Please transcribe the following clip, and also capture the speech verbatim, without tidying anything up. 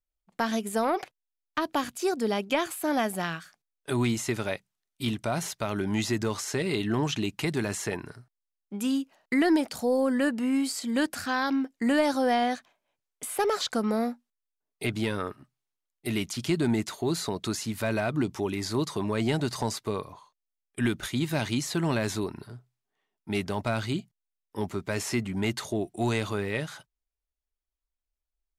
Par exemple, à partir de la gare Saint-Lazare. Oui, c'est vrai. Il passe par le musée d'Orsay et longe les quais de la Seine. Dis le métro, le bus, le tram, le R E R. Ça marche comment? Eh bien, les tickets de métro sont aussi valables pour les autres moyens de transport. Le prix varie selon la zone. Mais dans Paris, on peut passer du métro au R E R